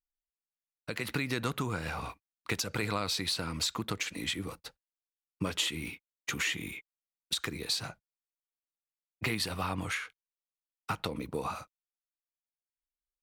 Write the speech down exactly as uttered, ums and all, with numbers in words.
A keď príde do tuhého, keď sa prihlási sám skutočný život, mlčí, čuší, skrie sa. Gejza Vámoš, Atómy Boha.